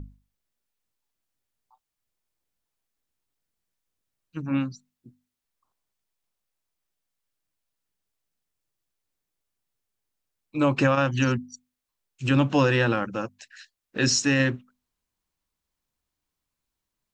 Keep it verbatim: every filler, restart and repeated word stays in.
Ujú. No, que va, yo, yo no podría, la verdad. Este,